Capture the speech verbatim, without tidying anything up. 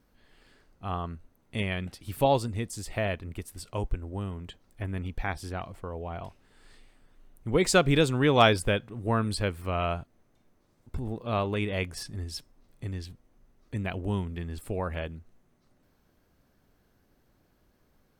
Um, and he falls and hits his head and gets this open wound, and then he passes out for a while. He wakes up. He doesn't realize that worms have uh, uh, laid eggs in his in his in that wound in his forehead.